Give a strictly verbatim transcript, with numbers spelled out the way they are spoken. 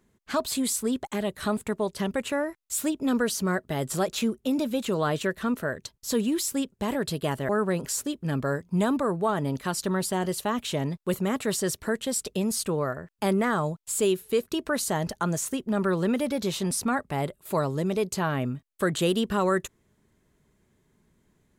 helps you sleep at a comfortable temperature. Sleep Number smart beds let you individualize your comfort, so you sleep better together. Or rank Sleep Number number one in customer satisfaction with mattresses purchased in-store. And now, save fifty percent on the Sleep Number limited edition smart bed for a limited time. For J D Power